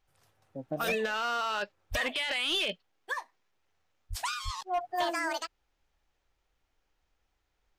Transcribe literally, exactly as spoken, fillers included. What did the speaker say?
अल्लाह, कर क्या रहे हैं ये?